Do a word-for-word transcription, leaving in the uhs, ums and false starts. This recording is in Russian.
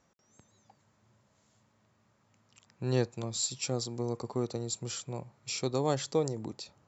нет но сейчас было какое то не смешно еще давай что нибудь